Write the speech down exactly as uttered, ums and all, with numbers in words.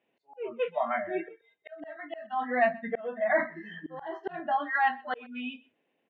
You'll never get Belgarath to go there. The last time Belgarath played me,